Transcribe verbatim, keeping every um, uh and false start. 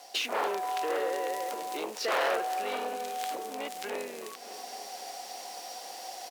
Schmückte ihn zärtlich mit Blüten.